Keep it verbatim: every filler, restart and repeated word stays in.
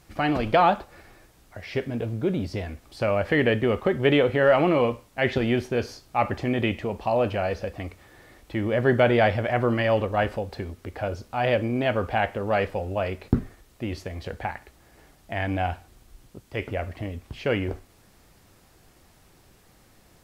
finally got our shipment of goodies in. So I figured I'd do a quick video here. I want to actually use this opportunity to apologize, I think, to everybody I have ever mailed a rifle to, because I have never packed a rifle like these things are packed. And uh, take the opportunity to show you